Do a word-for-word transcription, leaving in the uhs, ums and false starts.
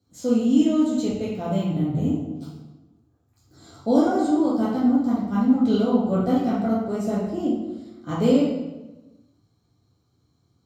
so, ఈరోజు చెప్పే కథ ఏంటంటే, ఓ రోజు ఒకతను తన పనిముట్లలో గొడ్డలి కనపడకపోయేసరికి అదే